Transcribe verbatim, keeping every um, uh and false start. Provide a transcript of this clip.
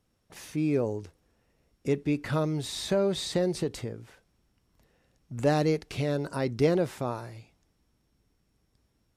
field, it becomes so sensitive that it can identify